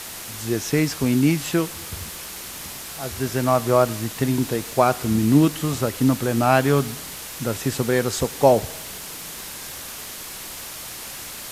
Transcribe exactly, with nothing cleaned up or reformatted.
dezesseis, com início às dezenove horas e trinta e quatro minutos, aqui no plenário Darcy Sobreira Socol.